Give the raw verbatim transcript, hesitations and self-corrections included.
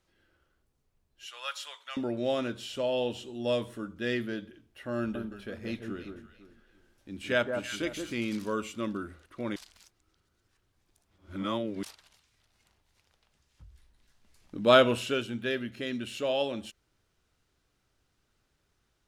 So let's look number one at Saul's love for David turned to hatred. In chapter sixteen, verse number twenty. No, we, the Bible says, and David came to Saul and